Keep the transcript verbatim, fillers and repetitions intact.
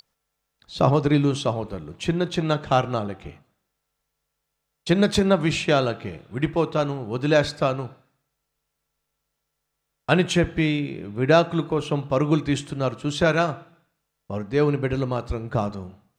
సహోదరులు సహోదరులు, చిన్న చిన్న కారణాలకే, చిన్న చిన్న విషయాలకే విడిపోతాను, వదిలేస్తాను అని చెప్పి విడాకుల కోసం పరుగులు తీస్తున్నారు చూసారా? వారు దేవుని బిడ్డలు మాత్రం కాదు.